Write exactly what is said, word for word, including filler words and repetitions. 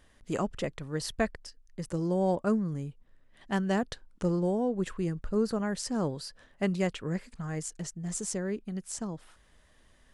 The object of respect is the law only, and that the law which we impose on ourselves and yet recognize as necessary in itself.